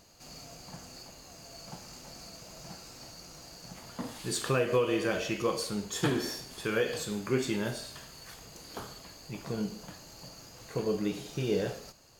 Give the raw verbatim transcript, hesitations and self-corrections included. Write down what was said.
This clay body's actually got some tooth to it, some grittiness. You can probably hear.